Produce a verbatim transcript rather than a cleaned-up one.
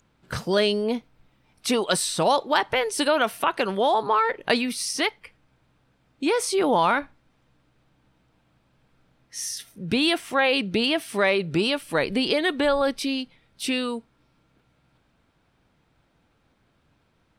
cling to assault weapons to go to fucking Walmart? Are you sick? Yes, you are. Be afraid, be afraid, be afraid. The inability to